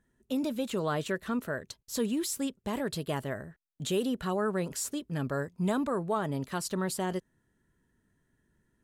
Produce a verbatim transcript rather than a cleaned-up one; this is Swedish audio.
Individualize your comfort so you sleep better together. J D Power ranks Sleep Number number one in customer satisfaction.